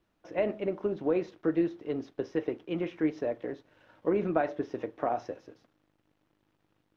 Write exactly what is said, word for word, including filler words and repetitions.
and it includes waste produced in specific industry sectors or even by specific processes.